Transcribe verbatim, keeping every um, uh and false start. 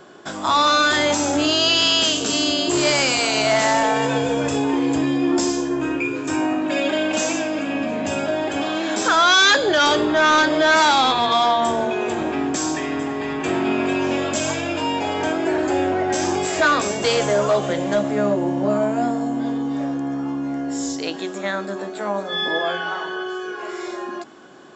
on me, yeah. Oh, no, no, no. Someday they'll open up your world, take you down to the drawing board.